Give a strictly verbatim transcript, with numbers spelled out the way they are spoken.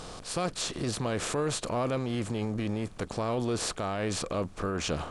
Such is my first autumn evening beneath the cloudless skies of Persia.